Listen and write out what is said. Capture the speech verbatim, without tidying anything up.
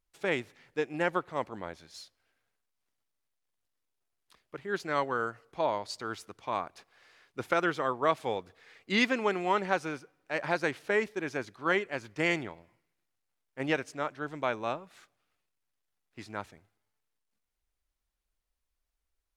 faith that never compromises. But here's now where Paul stirs the pot. The feathers are ruffled. Even when one has a, has a faith that is as great as Daniel, and yet it's not driven by love, he's nothing.